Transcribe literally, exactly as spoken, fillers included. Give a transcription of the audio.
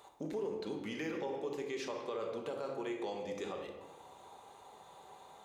উপরন্তু বিলের অঙ্ক থেকে শতকরা দু টাকা করে কম দিতে হবে।